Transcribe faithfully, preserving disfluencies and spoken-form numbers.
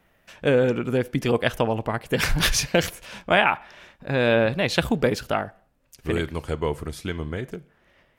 Uh, dat heeft Pieter ook echt al wel een paar keer tegen me gezegd. Maar ja, uh, nee, ze zijn goed bezig daar. Wil je ik. het nog hebben over een slimme meter?